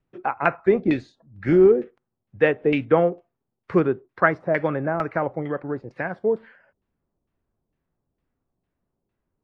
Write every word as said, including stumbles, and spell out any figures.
I think it's good that they don't put a price tag on it now, the California Reparations Task Force.